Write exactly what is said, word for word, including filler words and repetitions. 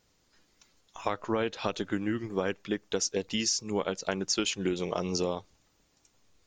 Arkwright hatte genügend Weitblick, dass er dies nur als eine Zwischenlösung ansah.